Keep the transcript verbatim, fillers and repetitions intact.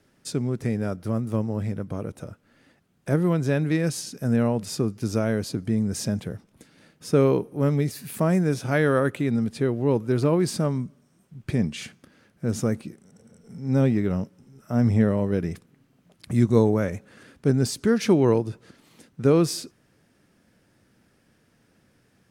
Samutena dvandva mohena bharata. Everyone's envious, and they're also desirous of being the center. So when we find this hierarchy in the material world, there's always some pinch. It's like, no, you don't. I'm here already. You go away. But in the spiritual world, those